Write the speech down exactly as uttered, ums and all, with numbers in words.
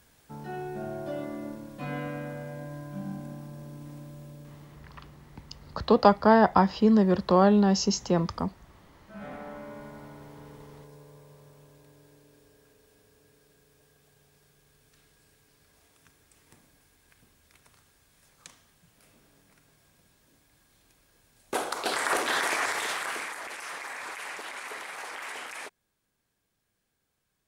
Кто такая Афина виртуальная ассистентка?